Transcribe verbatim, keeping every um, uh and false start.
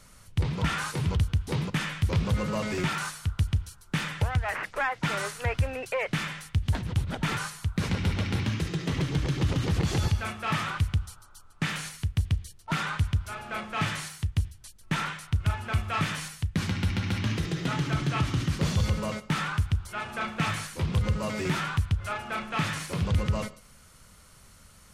Well, that scratching is making me itch.